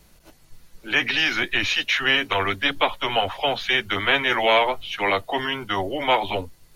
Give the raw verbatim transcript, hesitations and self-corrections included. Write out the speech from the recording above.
L'église est située dans le département français de Maine-et-Loire, sur la commune de Roumarzon.